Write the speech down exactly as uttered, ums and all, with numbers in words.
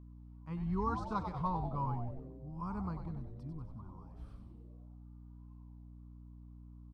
And you're stuck at home going, what am I going to do with my life?